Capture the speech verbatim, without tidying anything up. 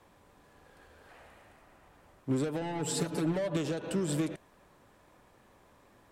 Nous avons certainement déjà tous vécu